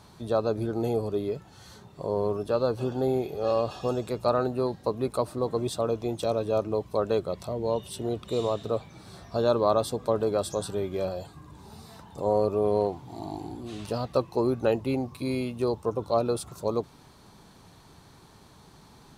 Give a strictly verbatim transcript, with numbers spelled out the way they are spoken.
ज़्यादा भीड़ नहीं हो रही है और ज़्यादा भीड़ नहीं होने के कारण जो पब्लिक का फ्लो कभी साढ़े तीन चार हज़ार लोग पर डे का था वो अब सिमट के मात्र हज़ार बारह सौ पर डे के आसपास रह गया है। और जहाँ तक कोविड नाइन्टीन की जो प्रोटोकॉल है उसको फॉलो